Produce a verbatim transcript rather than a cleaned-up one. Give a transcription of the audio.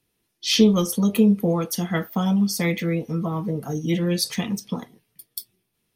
She was looking forward to her final surgery involving a uterus transplant.